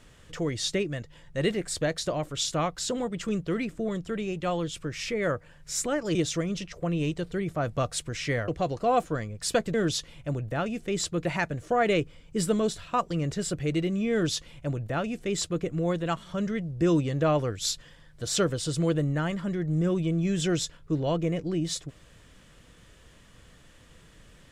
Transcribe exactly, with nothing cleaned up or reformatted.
Tory's statement that it expects to offer stock somewhere between thirty-four and thirty-eight dollars per share, slightly its range at twenty-eight to thirty-five bucks per share. A public offering expected years and would value Facebook to happen Friday is the most hotly anticipated in years and would value Facebook at more than one hundred billion dollars. The service has more than nine hundred million users who log in at least